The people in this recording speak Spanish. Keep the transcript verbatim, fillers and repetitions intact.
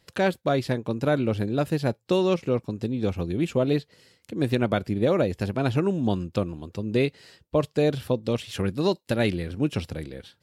vais a encontrar los enlaces a todos los contenidos audiovisuales que menciono a partir de ahora. Y esta semana son un montón, un montón de pósters, fotos y sobre todo trailers, muchos trailers.